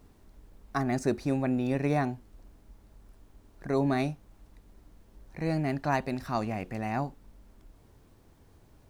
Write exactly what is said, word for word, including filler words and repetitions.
อ่านหนังสือพิมพ์วันนี้เรื่องรู้ไหมเรื่องนั้นกลายเป็นข่าวใหญ่ไปแล้ว